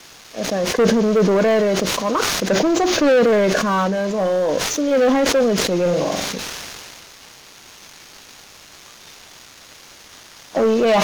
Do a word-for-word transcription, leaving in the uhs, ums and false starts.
그 밴드 노래를 듣거나 이제 콘서트를 가면서 취미를 활동을 즐기는 것 같아요. 어, 이게